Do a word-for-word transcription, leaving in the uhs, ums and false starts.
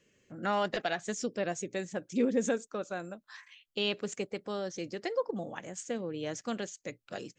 No, te paraste súper así pensativo en esas cosas, ¿no? Eh, pues, ¿qué te puedo decir? Yo tengo como varias teorías con respecto al